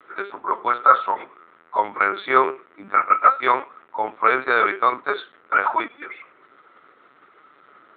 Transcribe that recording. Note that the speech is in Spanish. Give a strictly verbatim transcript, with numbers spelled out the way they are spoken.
de su propuesta son comprensión, interpretación, confluencia de horizontes, prejuicios.